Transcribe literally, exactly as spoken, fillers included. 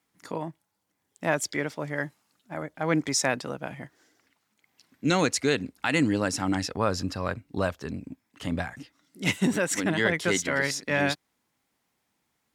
Cool. Yeah, it's beautiful here. I, w- I wouldn't be sad to live out here. No, it's good. I didn't realize how nice it was until I left and came back. Yeah, that's kind of like kid, the story. Just, yeah.